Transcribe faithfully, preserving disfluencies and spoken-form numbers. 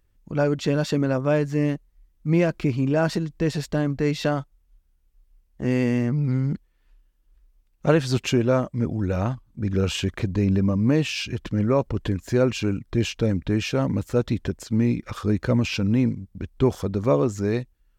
אולי עוד שאלה שמלווה את זה, מי הקהילה של תשע שתיים תשע? א', זאת שאלה מעולה, בגלל שכדי לממש את מלוא הפוטנציאל של תשע שתיים תשע, מצאתי את עצמי אחרי כמה שנים בתוך הדבר הזה,